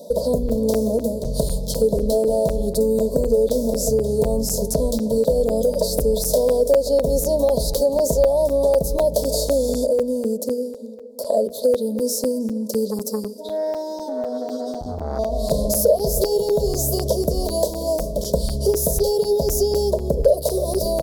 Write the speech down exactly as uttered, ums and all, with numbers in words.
Anlamını, kelimeler duygularımızı yansıtan birer araçtır. Sadece bizim aşkımızı anlatmak için en iyi dil kalplerimizin dilidir. Sözlerimizdeki derinlik hislerimizin dökümüdür.